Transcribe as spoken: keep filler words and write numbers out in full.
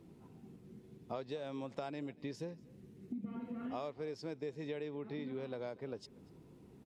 और मुल्तानी मिट्टी से, और फिर इसमें देसी जड़ी बूटी जो है लगा के लच्छा।